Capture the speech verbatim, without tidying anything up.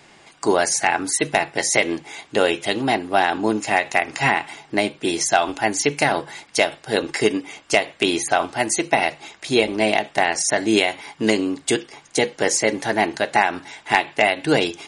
กว่า สามสิบแปดเปอร์เซ็นต์ โดยถึงแม้นว่ามูลค่าการค้าในปี สองพันสิบเก้า จะเพิ่มขึ้นจากปี สองพันสิบแปด เพียงในอัตราเฉลี่ย หนึ่งจุดเจ็ดเปอร์เซ็นต์ เท่านั้นก็ตามหากแต่ด้วย